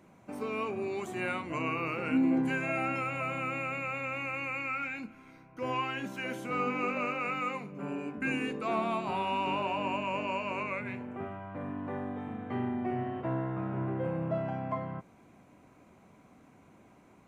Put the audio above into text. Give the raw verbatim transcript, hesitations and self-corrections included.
赐无限恩典，感谢神无比大爱。